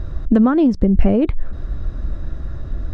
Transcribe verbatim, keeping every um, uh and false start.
The money has been paid.